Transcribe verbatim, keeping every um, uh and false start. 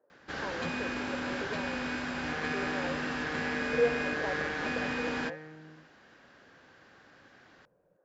อ่านหนังสือพิมพ์วันนี้หรือยังรู้ไหมเรื่องของการบังคับรักแล้ว